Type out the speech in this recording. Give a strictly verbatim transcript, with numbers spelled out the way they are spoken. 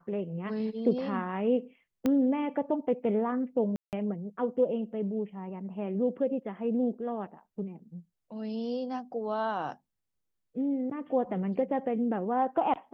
อะไรอย่างเงี้ย อุ้ยสุดท้ายอืมแม่ก็ต้องไปเป็นร่างทรงแทนเหมือนเอาตัวเองไปบูชายันแทนลูกเพื่อที่จะให้ลูกรอดอ่ะคุณแอม อุ้ยน่ากลัวอืมน่ากลัวแต่มันก็จะเป็นแบบว่าก็แอบ